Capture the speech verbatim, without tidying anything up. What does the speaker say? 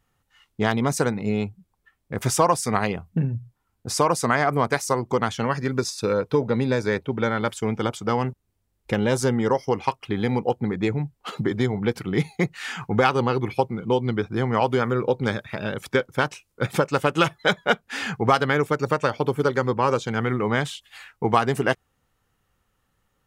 يعني مثلا ايه في الثوره الصناعيه، م. الثوره الصناعيه قبل ما تحصل كنا عشان واحد يلبس توب جميل زي التوب اللي انا لابسه وانت لابسه دون كان لازم يروحوا الحقل يلموا القطن بايديهم بايديهم ليترلي وبعد ما ياخدوا القطن القطن بايديهم يقعدوا يعملوا القطن فتل فتله فتله وبعد ما يعملوا فتله فتله يحطوا فتل جنب بعض عشان يعملوا القماش، وبعدين في الاخر